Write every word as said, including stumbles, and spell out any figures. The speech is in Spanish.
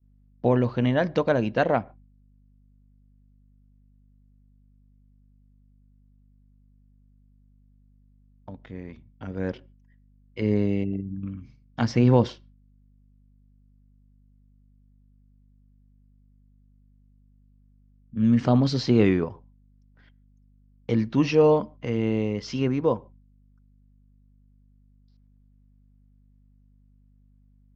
Por lo general toca la guitarra. Ok, a ver. Eh, ah, seguís vos. Mi famoso sigue vivo. ¿El tuyo eh, sigue vivo?